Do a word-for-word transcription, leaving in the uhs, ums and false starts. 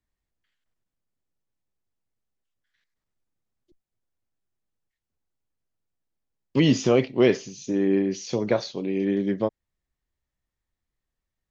Oui, c'est vrai que ouais, c'est, c'est- si on regarde sur les, les vingt